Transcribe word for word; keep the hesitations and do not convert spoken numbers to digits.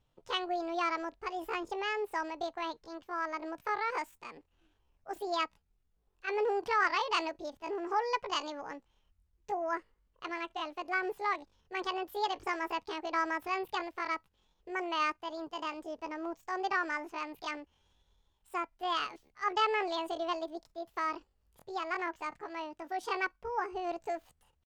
kan gå in och göra mot Paris Saint-Germain som B K Häcken kvalade mot förra hösten. Och se att ja, men hon klarar ju den uppgiften, hon håller på den nivån. Då är man aktuell för ett landslag. Man kan inte se det på samma sätt kanske i damallsvenskan för att man möter inte den typen av motstånd i damallsvenskan. Så att eh, av den anledningen så är det väldigt viktigt för spelarna också att komma ut och få känna på hur tufft